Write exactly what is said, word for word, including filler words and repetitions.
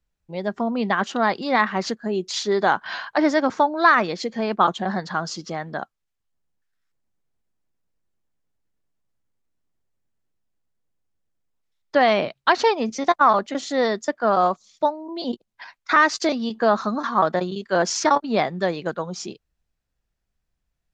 里面的蜂蜜拿出来依然还是可以吃的，而且这个蜂蜡也是可以保存很长时间的。对，而且你知道，就是这个蜂蜜，它是一个很好的一个消炎的一个东西。